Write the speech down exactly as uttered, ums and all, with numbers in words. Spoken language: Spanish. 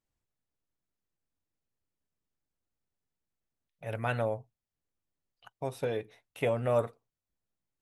Hermano José, qué honor.